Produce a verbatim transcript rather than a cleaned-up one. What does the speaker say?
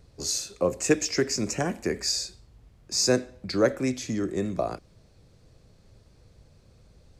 of tips, tricks, and tactics sent directly to your inbox.